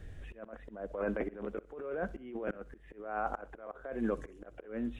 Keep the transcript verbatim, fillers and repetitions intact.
máxima de cuarenta kilómetros por hora, y bueno, se va a trabajar en lo que es la prevención